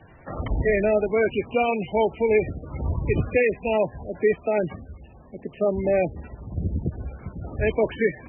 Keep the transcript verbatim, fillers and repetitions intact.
Okay, now the work is done. Hopefully it stays now at this time. I put some uh, epoxy